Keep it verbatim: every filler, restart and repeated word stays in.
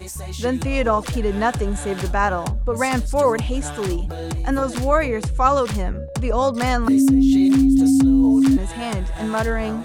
Then Theodulf heeded nothing save the battle, but ran forward hastily, and those warriors followed him, the old man in his hand, and muttering,